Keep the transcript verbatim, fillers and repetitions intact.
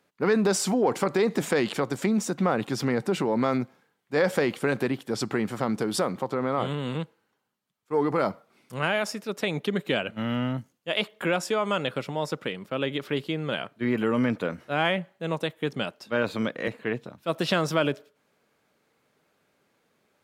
Jag vet inte, det är svårt för att det är inte fake för att det finns ett märke som heter så, men det är fake för det är inte riktiga Supreme för fem tusen. Fattar du vad jag menar? Mm. Frågor på det? Nej, jag sitter och tänker mycket här. Mm. Jag äcklas ju av människor som har Supreme, för jag lägger flika in med det. Du gillar dem inte? Nej, det är något äckligt med det. Vad är det som är äckligt då? För att det känns väldigt